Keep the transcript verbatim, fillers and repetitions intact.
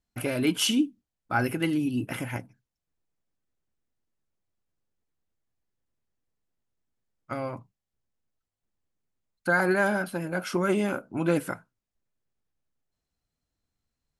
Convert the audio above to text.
كده ليتشي، بعد كده اللي اخر حاجه. اه. سهله سهلاك شويه، مدافع.